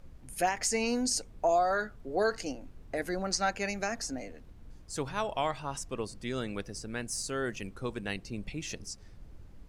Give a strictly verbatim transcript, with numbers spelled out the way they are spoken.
Vaccines are working. Everyone's not getting vaccinated. So how are hospitals dealing with this immense surge in COVID nineteen patients?